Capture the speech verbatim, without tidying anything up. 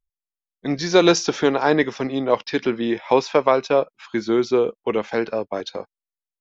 In dieser Liste führen einige von ihnen auch Titel wie Hausverwalter, Friseuse oder Feldarbeiter.